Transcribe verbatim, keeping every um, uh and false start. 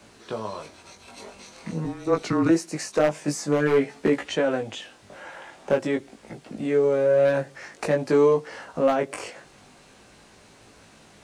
die. Naturalistic stuff is very big challenge that you you uh, can do, like